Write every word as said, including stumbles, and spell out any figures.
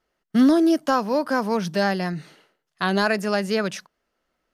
Но не того, кого ждали. Она родила девочку.